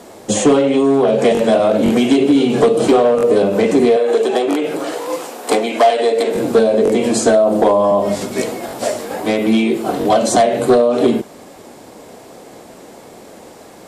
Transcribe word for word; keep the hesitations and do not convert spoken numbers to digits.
Show you, I can uh, immediately procure the material. Can we buy the, the, the things uh, for maybe one cycle?